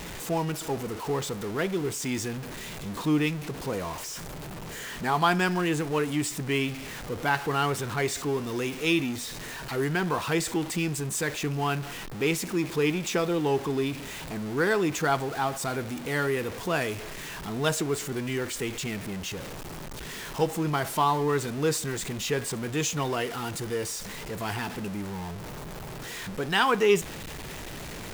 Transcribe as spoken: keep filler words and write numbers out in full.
performance over the course of the regular season, including the playoffs. Now, my memory isn't what it used to be, but back when I was in high school in the late eighties, I remember high school teams in Section one basically played each other locally and rarely traveled outside of the area to play unless it was for the New York State Championship. Hopefully my followers and listeners can shed some additional light onto this if I happen to be wrong. But nowadays,